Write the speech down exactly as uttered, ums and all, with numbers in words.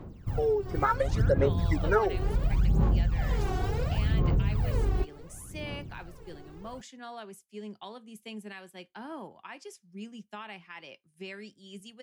Ultimamente eu também fico, não. I was feeling emotional. I was feeling all of these things. And I was like, oh, I just really thought I had it very easy with